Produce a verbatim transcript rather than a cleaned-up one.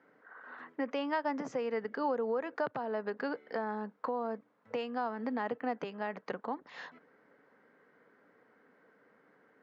இந்த தேங்காய் கஞ்சி செய்கிறதுக்கு ஒரு ஒரு கப் அளவுக்கு கோ தேங்காய் வந்து நறுக்கின தேங்காய் எடுத்திருக்கோம்.